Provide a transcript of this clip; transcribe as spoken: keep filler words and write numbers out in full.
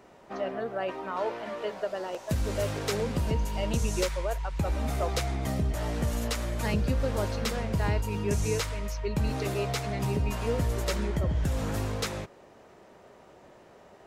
channel right now and press the bell icon so that you don't miss any video of our upcoming topic. Thank you for watching the entire video, dear friends. We'll meet again in a new video with a new topic.